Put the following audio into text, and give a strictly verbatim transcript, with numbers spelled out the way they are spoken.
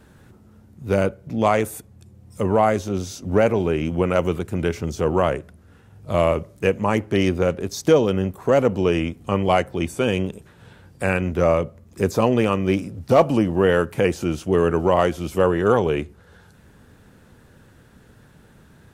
that life arises readily whenever the conditions are right. Uh, it might be that it's still an incredibly unlikely thing, and uh, it's only on the doubly rare cases where it arises very early